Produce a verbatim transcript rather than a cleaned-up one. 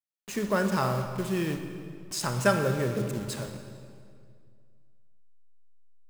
去观察就是场上人员的组成。